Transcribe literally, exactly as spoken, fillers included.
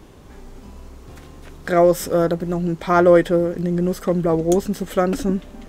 raus, äh, damit noch ein paar Leute in den Genuss kommen, blaue Rosen zu pflanzen.